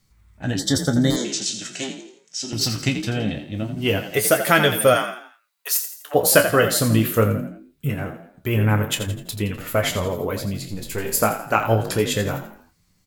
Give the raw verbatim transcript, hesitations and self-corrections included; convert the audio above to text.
And it's just a need to sort of keep, sort of, sort of keep doing it, you know? Yeah, it's that kind of, uh, it's what separates somebody from, you know, being an amateur to being a professional a lot of ways in the music industry. It's that, that old cliche that